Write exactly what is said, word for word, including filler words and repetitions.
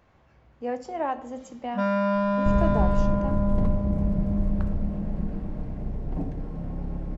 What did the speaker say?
Я очень рада за тебя. И что дальше-то?